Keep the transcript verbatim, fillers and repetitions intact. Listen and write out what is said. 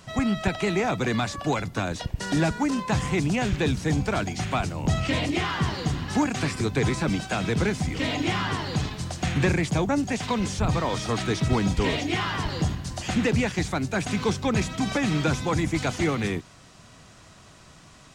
Cuenta que le abre más puertas. La cuenta genial del Central Hispano. ¡Genial! Puertas de hoteles a mitad de precio. ¡Genial! De restaurantes con sabrosos descuentos. ¡Genial! De viajes fantásticos con estupendas bonificaciones.